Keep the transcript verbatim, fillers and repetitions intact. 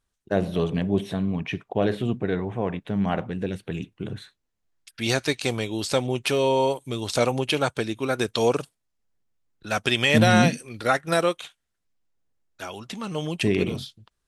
Las dos me gustan mucho. ¿Y cuál es tu superhéroe favorito de Marvel de las películas? Fíjate que me gusta mucho, me gustaron mucho las películas de Thor. La primera, Ujú. Ragnarok, la última no mucho, pero, Sí.